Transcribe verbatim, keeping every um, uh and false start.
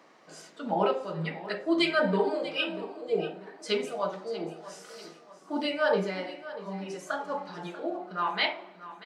좀 어렵거든요. 근데 코딩은 너무 게임도 코딩이 재밌어가지고 코딩은 이제 거기 이제 스타트업 다니고 그 다음에